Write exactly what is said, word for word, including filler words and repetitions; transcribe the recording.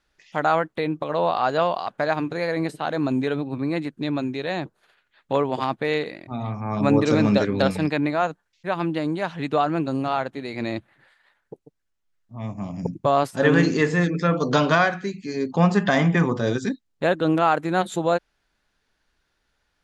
फटाफट ट्रेन पकड़ो, आ जाओ। पहले हम तो क्या करेंगे, सारे मंदिरों में घूमेंगे जितने मंदिर हैं, और वहां पे हाँ हाँ, बहुत मंदिरों सारे में द, मंदिर घूमेंगे। दर्शन करने के बाद फिर हम जाएंगे हरिद्वार में गंगा आरती देखने। हाँ हाँ हाँ। बस अरे भाई, गंग ऐसे मतलब गंगा आरती के- कौन से टाइम पे होता है वैसे? यार गंगा आरती ना सुबह